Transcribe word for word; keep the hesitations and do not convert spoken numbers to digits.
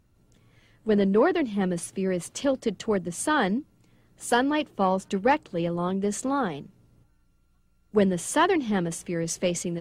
When the northern hemisphere is tilted toward the sun, sunlight falls directly along this line. When the southern hemisphere is facing the